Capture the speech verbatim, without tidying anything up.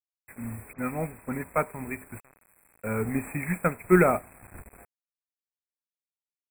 finalement vous prenez pas tant de risques. Euh, mais c'est juste un petit peu la,